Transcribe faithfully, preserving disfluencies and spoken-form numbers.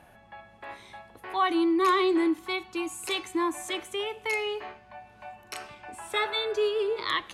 forty-nine, then fifty-six, now sixty-three, seventy, I